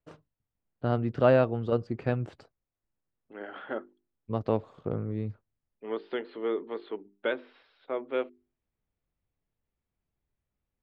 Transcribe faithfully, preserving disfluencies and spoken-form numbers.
Da haben die drei Jahre umsonst gekämpft. Ja. Macht auch irgendwie. Und was denkst du, was so besser wäre?